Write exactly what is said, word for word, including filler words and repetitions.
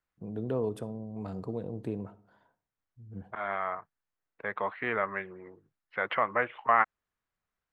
đứng đầu trong mảng công nghệ thông tin mà. Ừ. À, thế có khi là mình sẽ chọn Bách Khoa.